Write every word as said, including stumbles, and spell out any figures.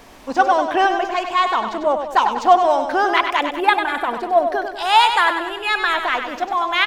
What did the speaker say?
ชั่วโมงครึ่งไม่ใช่แค่สองชั่วโมงสองชั่วโมงครึ่งนัดกันเที่ยงมาสองชั่วโมงครึ่งเอ๊ะตอนนี้เนี่ยมาสายกี่ชั่วโมงนะ